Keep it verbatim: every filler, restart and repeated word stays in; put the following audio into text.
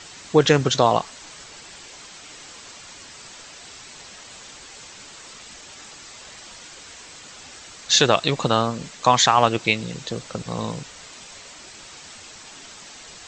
我真不知道了。是的，有可能刚杀了就给你，就可能